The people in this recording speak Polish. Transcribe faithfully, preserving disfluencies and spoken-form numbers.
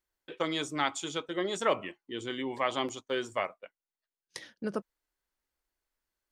to nie znaczy, że tego nie zrobię, jeżeli uważam, że to jest warte. No to